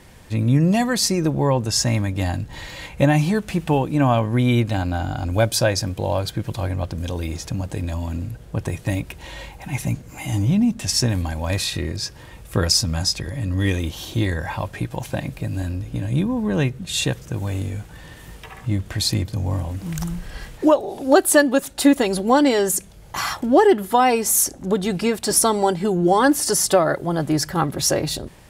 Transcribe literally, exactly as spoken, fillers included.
You never see the world the same again. And I hear people, you know, I'll read on, uh, on websites and blogs, people talking about the Middle East and what they know and what they think. And I think, man, you need to sit in my wife's shoes for a semester and really hear how people think. And then, you know, you will really shift the way you, you perceive the world. Mm-hmm. Well, let's end with two things. One is, what advice would you give to someone who wants to start one of these conversations?